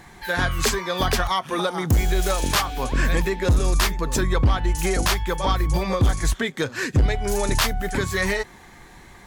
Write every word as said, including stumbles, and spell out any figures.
To have you singing like an opera, let me beat it up proper and dig a little deeper till your body get weaker, body booming like a speaker. You make me wanna keep you cause your head